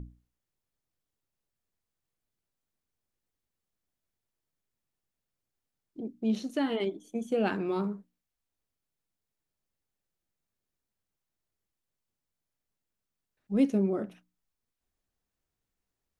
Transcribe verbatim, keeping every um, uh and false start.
你你是在新西兰吗？我也在墨尔本。